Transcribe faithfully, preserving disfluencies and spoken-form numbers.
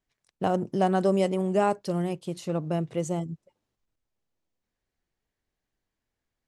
La- l'anatomia di un gatto non è che ce l'ho ben presente.